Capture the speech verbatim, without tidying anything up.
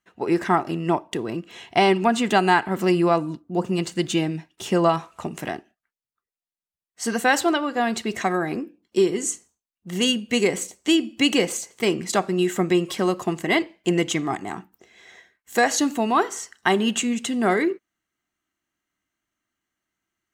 what you're currently not doing. And once you've done that, hopefully you are walking into the gym killer confident. So the first one that we're going to be covering is the biggest, the biggest thing stopping you from being killer confident in the gym right now. First and foremost, I need you to know